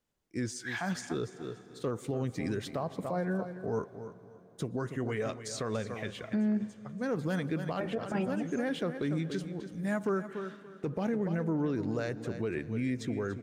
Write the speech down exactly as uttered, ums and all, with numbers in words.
is has to start flowing to either stop the fighter or, or to work your way up to start landing headshots. Mm. Akhmedov's landing good body shots, he's landing good headshots, but he just never, the body work never really led to what it needed to, where